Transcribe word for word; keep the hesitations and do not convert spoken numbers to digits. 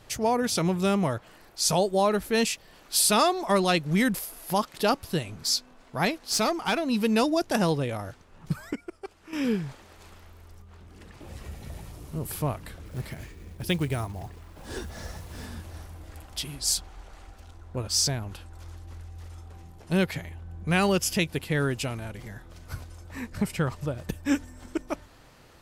water. Some of them are saltwater fish. Some are like weird fucked up things, right? Some, I don't even know what the hell they are. Oh, fuck. Okay. I think we got them all. Jeez. What a sound. Okay. Now let's take the carriage on out of here. After all that.